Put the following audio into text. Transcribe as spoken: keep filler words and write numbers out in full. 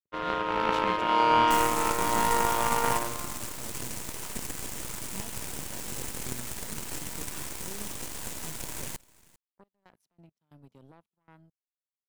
Whether that's spending time with your loved ones,